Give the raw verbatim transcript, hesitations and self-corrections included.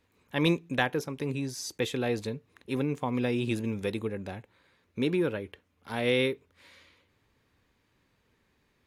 I mean, that is something he's specialized in. Even in Formula E, he's been very good at that. Maybe you're right. I